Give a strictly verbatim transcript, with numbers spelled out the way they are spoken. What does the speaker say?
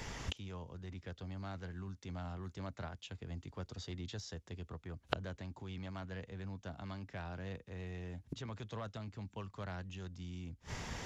che io ho dedicato a mia madre, l'ultima, l'ultima traccia, che è ventiquattro sei diciassette, che è proprio la data in cui mia madre è venuta a mancare. E diciamo che ho trovato anche un po' il coraggio di